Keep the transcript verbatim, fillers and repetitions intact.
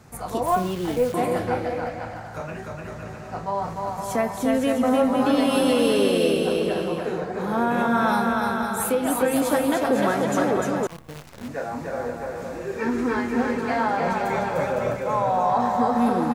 sendiri. Kat bawah. Syakiri Muhammadi. Ha, celebration aku maju. Oh.